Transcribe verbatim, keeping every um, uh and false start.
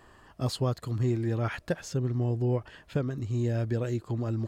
أصواتكم هي اللي راح تحسم الموضوع، فمن هي برأيكم الم...